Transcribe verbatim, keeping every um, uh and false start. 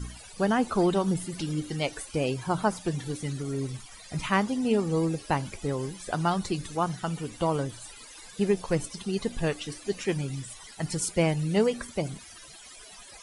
When I called on Missus Lee the next day, her husband was in the room, and handing me a roll of bank bills amounting to one hundred dollars, he requested me to purchase the trimmings and to spare no expense.